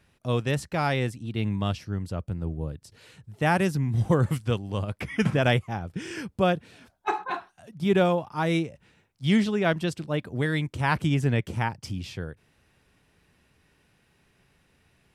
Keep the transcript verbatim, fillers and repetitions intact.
oh, this guy is eating mushrooms up in the woods. That is more of the look that I have. But, you know, I usually I'm just like wearing khakis and a cat t-shirt.